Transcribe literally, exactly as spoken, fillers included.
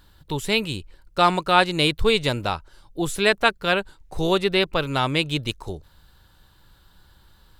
तुसें गी कम्म-काज नेईं थ्होई जंदा उसले तक्कर खोज दे परिणामें गी दिक्खो।